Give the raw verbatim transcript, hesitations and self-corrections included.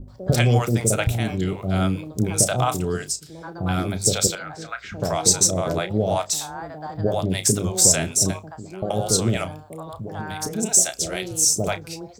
ten more things that I can do um, in the step afterwards. Um, it's just a reflection process about like what what makes the most sense, and also, you know, what makes business sense, right? It's like